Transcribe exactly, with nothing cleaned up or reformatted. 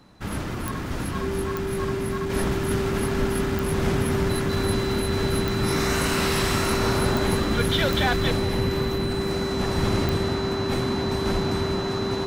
Good kill, Captain.